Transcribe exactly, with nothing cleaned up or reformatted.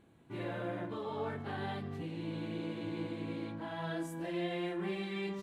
Dear Lord and King, as they reach